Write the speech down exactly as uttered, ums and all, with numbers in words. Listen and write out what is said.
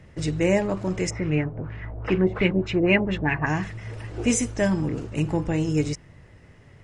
de belo acontecimento que nos permitiremos narrar, visitamo-lo em companhia de